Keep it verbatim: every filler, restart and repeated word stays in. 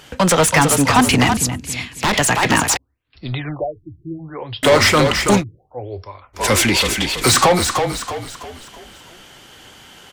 unseres ganzen Kontinents. Weiter sagt Merz. In diesem Geiste fühlen wir uns Deutschland, Deutschland und Europa verpflichtet. Es kommt, es kommt, es kommt, es kommt.